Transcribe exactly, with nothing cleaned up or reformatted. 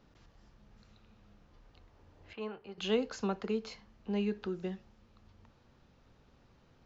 финн и джейк смотреть на ютубе